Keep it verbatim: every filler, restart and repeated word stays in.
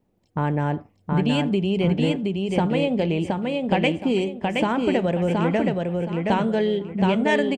ஆனால் திடீர் திடீர் திடீர் சமயங்களில் சமயம் கடைக்கு சாப்பிட வருபவர்களிடம் தாங்கள் என்ன